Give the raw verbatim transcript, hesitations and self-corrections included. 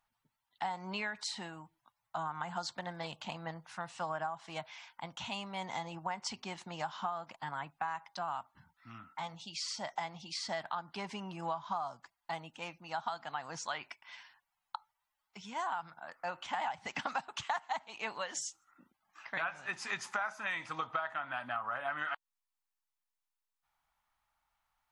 and near to uh, my husband and me, came in from Philadelphia and came in, and he went to give me a hug, and I backed up. Hmm. And he said, and he said, "I'm giving you a hug." And he gave me a hug, and I was like, "Yeah, I'm okay. I think I'm okay." It was crazy. That's, it's it's fascinating to look back on that now, right? I mean. I